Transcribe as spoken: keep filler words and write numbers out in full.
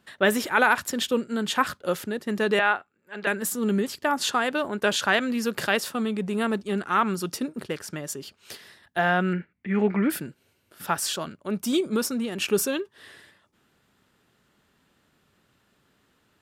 weil sich alle achtzehn Stunden ein Schacht öffnet, hinter der, dann ist so eine Milchglasscheibe und da schreiben die so kreisförmige Dinger mit ihren Armen, so Tintenklecksmäßig. Ähm, Hieroglyphen, fast schon. Und die müssen die entschlüsseln.